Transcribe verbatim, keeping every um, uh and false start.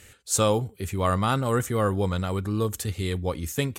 So if you are a man or if you are a woman, I would love to hear what you think.